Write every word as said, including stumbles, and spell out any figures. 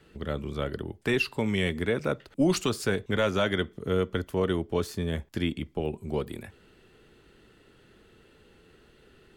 u gradu Zagrebu. Teško mi je gledat u što se grad Zagreb e, pretvorio u posljednje tri i pol godine.